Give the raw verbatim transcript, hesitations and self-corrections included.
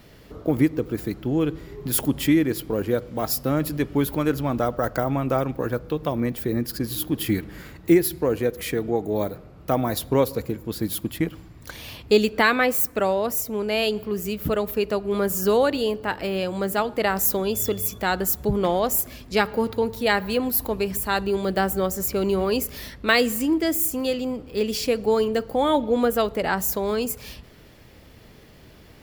Convite da Prefeitura, discutir esse projeto bastante, depois, quando eles mandaram para cá, mandaram um projeto totalmente diferente que vocês discutiram. Esse projeto que chegou agora está mais próximo daquele que vocês discutiram? Ele está mais próximo, né? Inclusive foram feitas algumas orienta- é, umas alterações solicitadas por nós, de acordo com o que havíamos conversado em uma das nossas reuniões, mas ainda assim ele, ele chegou ainda com algumas alterações.